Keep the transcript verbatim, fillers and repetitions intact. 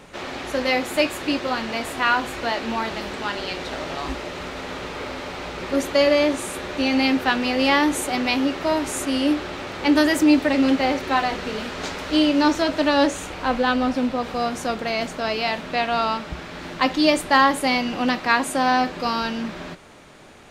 So there are six people in this house, but more than twenty in total. ¿Ustedes tienen familias en México? Sí. Entonces mi pregunta es para ti. Y nosotros hablamos un poco sobre esto ayer, pero aquí estás en una casa con